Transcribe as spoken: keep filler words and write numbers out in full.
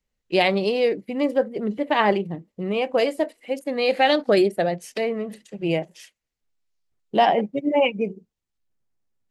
يعني ايه، في نسبة متفق عليها ان هي كويسة، بتحس ان هي فعلا كويسة بقى تستاهل ان انت تشوفيها. لا الفيلم هيعجبك.